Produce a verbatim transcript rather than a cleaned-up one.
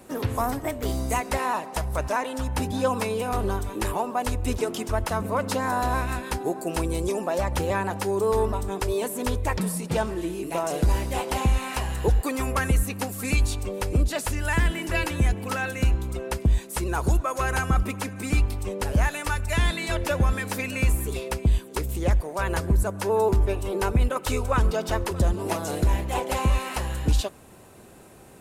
On the beat. Dada, tafadhali nipigie umeiona, naomba nipigie ukipata vocha. Huku mwenye nyumba yake ana kuruma, miezi mitatu sijamlipa. Huku nyumbani sikufichi, nje silali ndani ya kulaliki. Sina huba wala mapikipiki, na yale magali yote wamefilisi. Wifi yako wanaguza pombe, na mimi ndo kiwanja cha kutanua.